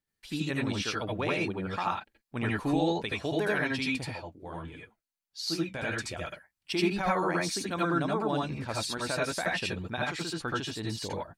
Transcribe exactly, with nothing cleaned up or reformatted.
Pete and Wish are away when you're hot. When you're cool, they hold their energy to help warm you. Sleep better together. J D Power ranks Sleep Number number one in customer satisfaction with mattresses purchased in-store.